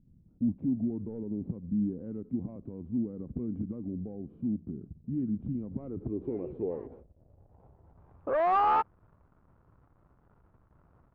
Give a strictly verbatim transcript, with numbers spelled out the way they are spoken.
O que o Gordola não sabia era que o Rato Azul era fã de Dragon Ball Super e ele tinha várias transformações.